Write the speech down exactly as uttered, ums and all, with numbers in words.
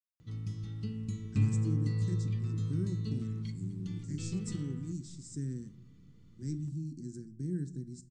I still didn't catch it. My girl caught it. And she told me, she said, maybe he is embarrassed that he's